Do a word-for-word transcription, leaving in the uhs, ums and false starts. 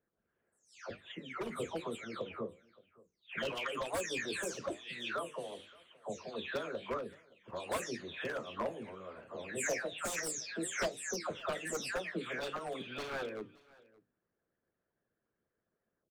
Si tu veux, de toute façon, continue comme ça. Mais dans les endroits des décès, c'est pas si les gens sont, sont conscients là-bas. Dans l'endroit des décès, dans le monde, là, on est à quatre-vingt-six, quatre-vingt-six, quatre-vingt-dix, c'est vraiment au-delà,